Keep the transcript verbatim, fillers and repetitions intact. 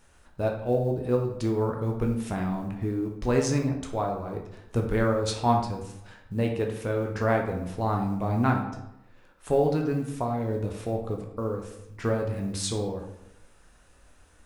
That old ill-doer open found, who, blazing at twilight, the barrows haunteth, naked foe dragon flying by night. Folded in fire the folk of earth dread him sore.